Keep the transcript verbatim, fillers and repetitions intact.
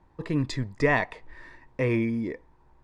looking to deck a